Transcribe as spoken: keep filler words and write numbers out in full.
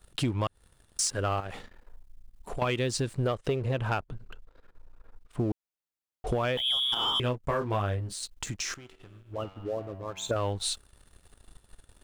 "You might," said I, quite as if nothing had happened, for we quietly made up our minds to treat him like one of ourselves.